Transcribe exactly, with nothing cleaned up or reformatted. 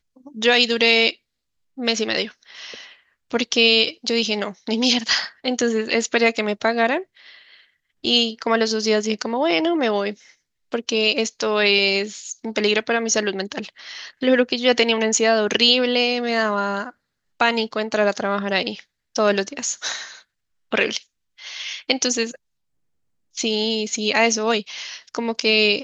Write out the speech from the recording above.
Yo ahí duré mes y medio, porque yo dije, no, ni mierda. Entonces esperé a que me pagaran y como a los dos días dije, como, bueno, me voy, porque esto es un peligro para mi salud mental. Lo juro que yo ya tenía una ansiedad horrible, me daba pánico entrar a trabajar ahí todos los días. Horrible. Entonces, sí, sí, a eso voy. Como que